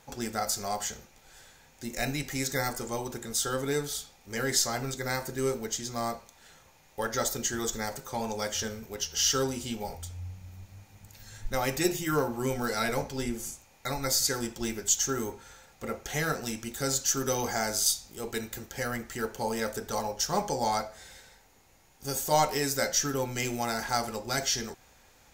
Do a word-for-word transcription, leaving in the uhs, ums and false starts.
I believe that's an option. The N D P is going to have to vote with the Conservatives. Mary Simon's going to have to do it, which he's not. Or Justin Trudeau's going to have to call an election, which surely he won't. Now, I did hear a rumor, and I don't believe, I don't necessarily believe it's true, but apparently, because Trudeau has, you know, been comparing Pierre Poilievre to Donald Trump a lot, the thought is that Trudeau may want to have an election